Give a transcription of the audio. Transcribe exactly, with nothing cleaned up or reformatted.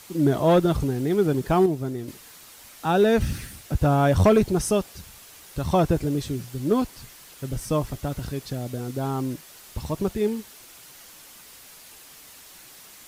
מאוד אנחנו נהנים מזה מכמה מובנים. א', אתה יכול להתנסות, אתה יכול לתת למישהו הזדמנות, ובסוף אתה תחליט שהבן אדם פחות מתאים.